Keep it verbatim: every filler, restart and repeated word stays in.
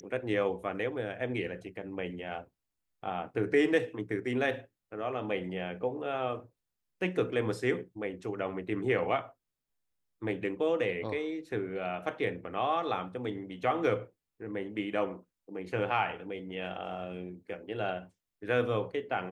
cũng rất nhiều. Và nếu mà em nghĩ là chỉ cần mình à, à, tự tin đi, mình tự tin lên, đó là mình à, cũng à, tích cực lên một xíu, mình chủ động mình tìm hiểu á, mình đừng có để Ờ. cái sự à, phát triển của nó làm cho mình bị choáng ngợp, rồi mình bị động, rồi mình sợ hãi, rồi mình à, kiểu như là rơi vào cái trạng